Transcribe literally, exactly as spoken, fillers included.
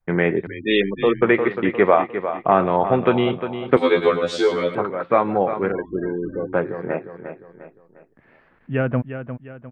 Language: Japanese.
有名です。で、ソルトレイクシティ行けば、あの、本当に、そこでこれの使用がたくさんもう植えられている状態ですね。いや、でも、いや、でも、いや、でも、